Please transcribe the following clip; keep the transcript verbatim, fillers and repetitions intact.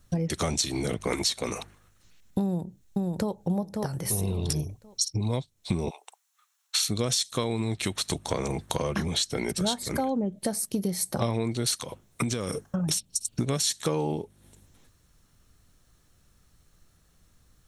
って感じになる感じかな。うんうんと思ったんですよね。スマップの菅氏顔の曲とかなんかありましたね。確かに。菅氏顔めっちゃ好きでした。あ、本当ですか。じゃあ、はい、菅氏顔